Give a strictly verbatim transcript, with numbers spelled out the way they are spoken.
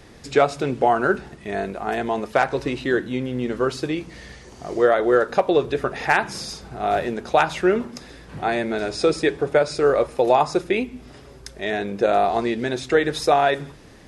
Justin Barnard, and I am on the faculty here at Union University, uh, where I wear a couple of different hats uh, in the classroom. I am an associate professor of philosophy, and uh, on the administrative side,